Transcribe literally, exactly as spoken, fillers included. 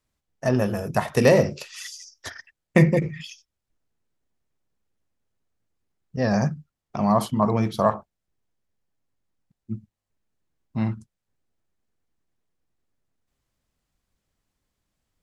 لا لا لا، ده احتلال. يا انا ما اعرفش المعلومه دي بصراحه. مم.